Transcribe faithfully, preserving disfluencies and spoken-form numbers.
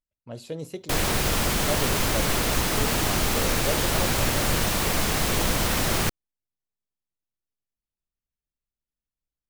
まあ、一緒に席にラジオでしたりとか、